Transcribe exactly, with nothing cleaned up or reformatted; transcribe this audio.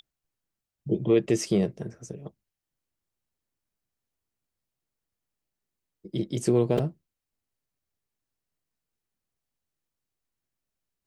どどうやって好きになったんですか、それは。い、いつ頃から？